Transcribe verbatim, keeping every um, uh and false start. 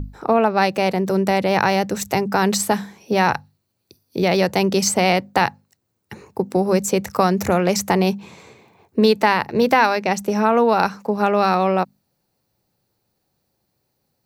olla vaikeiden tunteiden ja ajatusten kanssa. Ja, ja jotenkin se, että kun puhuit siitä kontrollista, niin mitä, mitä oikeasti haluaa, kun haluaa olla